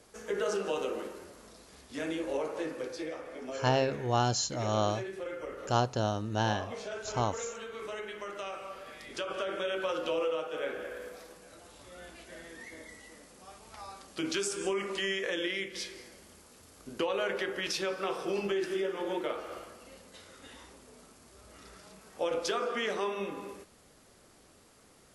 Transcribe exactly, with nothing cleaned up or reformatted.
I was uh, got a man tough. तो जिस मुल्क की एलीट डॉलर के पीछे अपना खून बेच दिया लोगों का, और जब भी हम